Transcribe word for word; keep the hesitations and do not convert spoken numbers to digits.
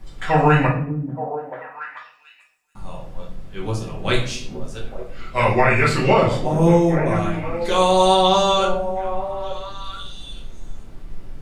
Karima. Oh, well, it wasn't a white sheet, was it? Uh, why, yes it was. Oh my God.